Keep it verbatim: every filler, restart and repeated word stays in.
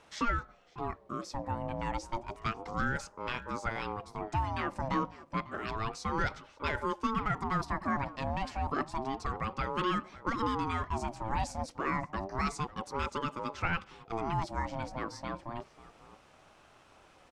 You're also going to notice that it's that glass mat design, which they're doing now from Bell, that I like so much. Now, if you're thinking about the Master Carbon, and make sure you watch the detailed breakdown video, what you need to know is it's rice and sprout and glassing, it's matching up to the track, and the newest version is now Snow twenty.